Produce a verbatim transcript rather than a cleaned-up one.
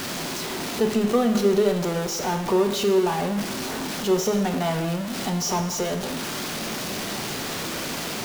The people included in this are Goh Chew Lai, Joseph McNally, and Som Said.